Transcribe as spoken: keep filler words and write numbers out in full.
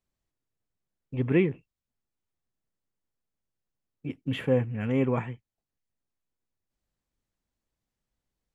جبريل. ي- مش فاهم يعني ايه الوحي.